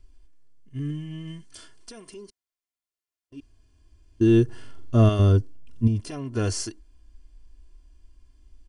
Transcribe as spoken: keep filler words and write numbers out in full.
嗯，这样听起来是呃，你这样的是